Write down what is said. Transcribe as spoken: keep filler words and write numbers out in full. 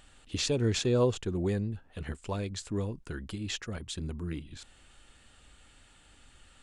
She set her sails to the wind, and her flags threw out their gay stripes in the breeze.